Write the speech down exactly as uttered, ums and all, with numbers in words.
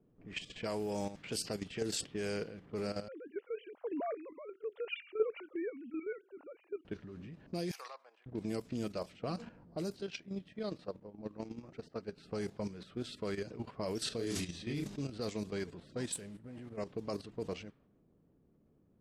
jakieś ciało przedstawicielskie, które będzie kwestią formalną, ale to też oczekujemy dużej aktywności od tych ludzi. No i rola będzie głównie opiniodawcza, ale też inicjująca, bo mogą przedstawiać swoje pomysły, swoje uchwały, swoje wizje i zarząd województwa i sejmik będzie brał to bardzo poważnie.